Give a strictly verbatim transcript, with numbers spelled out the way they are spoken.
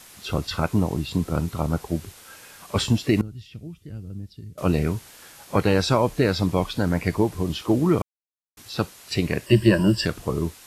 tolv tretten år i sådan en børnedramagruppe, og synes, det er noget af det sjoveste, jeg har været med til at lave. Og da jeg så opdager som voksen, at man kan gå på en skole, så tænker jeg, at det bliver jeg nødt til at prøve.